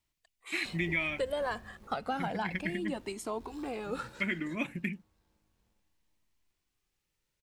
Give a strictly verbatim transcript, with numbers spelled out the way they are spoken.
Nghi ngờ. Tính ra là hỏi qua hỏi lại cái giờ tỷ số cũng đều. Ừ, đúng rồi.